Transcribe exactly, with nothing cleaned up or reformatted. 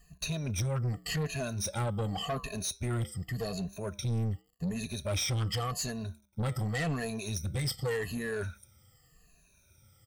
Tim Jordan Kirtan's album Heart and Spirit from two thousand fourteen. The music is by Sean Johnson. Michael Manring is the bass player here.